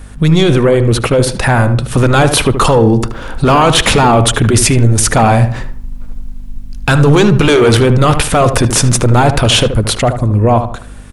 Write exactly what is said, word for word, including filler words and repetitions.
We knew the rain was close at hand, for the nights were cold, large clouds could be seen in the sky, and the wind blew as we had not felt it since the night our ship had struck on the rock.